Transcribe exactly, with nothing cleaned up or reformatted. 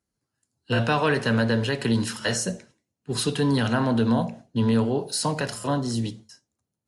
La parole est à Madame Jacqueline Fraysse, pour soutenir l'amendement numéro cent quatre-vingt-dix-huit.